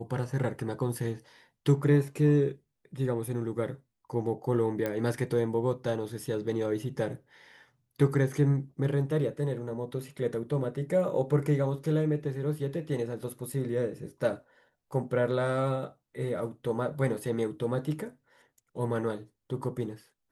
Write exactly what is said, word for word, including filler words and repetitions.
O para cerrar, ¿qué me aconsejes? ¿Tú crees que, digamos, en un lugar como Colombia, y más que todo en Bogotá, no sé si has venido a visitar, ¿tú crees que m- me rentaría tener una motocicleta automática? O porque digamos que la M T cero siete tiene esas dos posibilidades. Está comprarla eh, automa- bueno, semiautomática o manual. ¿Tú qué opinas?